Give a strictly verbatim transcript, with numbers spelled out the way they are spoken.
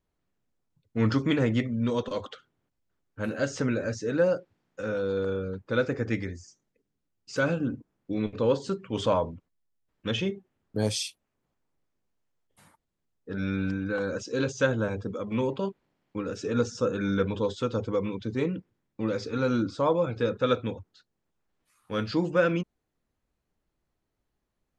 ونشوف مين هيجيب نقط اكتر. هنقسم الاسئله آه... ثلاثه كاتيجوريز: سهل ومتوسط وصعب. ماشي. ماشي. الاسئله السهله هتبقى بنقطه، والاسئله الص... المتوسطه هتبقى بنقطتين، والاسئله الصعبه هتبقى بثلاث نقط. وهنشوف بقى مين